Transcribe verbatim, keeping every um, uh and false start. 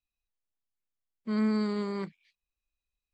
Mm,